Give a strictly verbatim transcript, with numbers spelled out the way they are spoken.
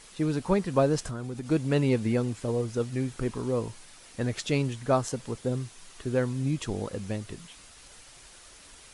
She was acquainted by this time with a good many of the young fellows of Newspaper Row, and exchanged gossip with them to their mutual advantage.